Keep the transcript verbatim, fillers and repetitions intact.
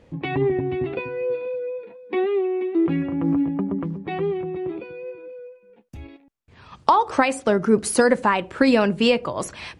All Chrysler Group certified pre-owned vehicles